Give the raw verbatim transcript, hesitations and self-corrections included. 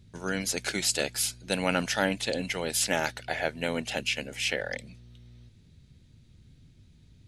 room's acoustics, then when I'm trying to enjoy a snack I have no intention of sharing.